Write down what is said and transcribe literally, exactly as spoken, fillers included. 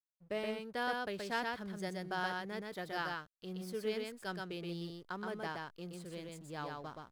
ꯕꯦꯡꯛꯇ ꯄꯩꯁꯥ ꯊꯝꯖꯟꯕ ꯅꯠꯇ꯭ꯔꯒ ꯏꯟꯁꯨꯔꯦꯟꯁ ꯀꯝꯄꯦꯅꯤ ꯑꯃꯗ ꯏꯟꯁꯨꯔꯦꯟꯁ ꯌꯥꯎꯕ꯫